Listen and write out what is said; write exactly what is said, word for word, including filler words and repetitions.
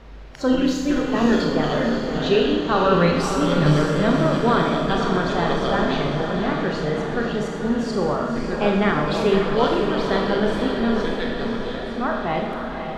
So you sleep better together. J D Power rates Sleep Number number one in customer satisfaction for mattresses purchased in-store. And now save forty percent on the Sleep Number Smart Bed